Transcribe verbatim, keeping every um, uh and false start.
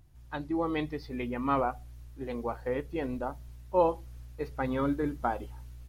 Antiguamente se le llamaba "lenguaje de tienda" o "español del paria".